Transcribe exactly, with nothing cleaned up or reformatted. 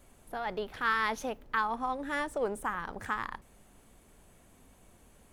สวัสดีค่ะเช็คเอาท์ห้องห้าศูนย์สามค่ะ